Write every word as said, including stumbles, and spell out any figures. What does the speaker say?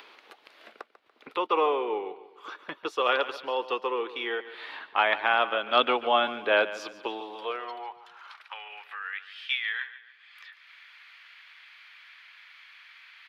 Totoro! So I have a small Totoro here. I have another one that's blue over here.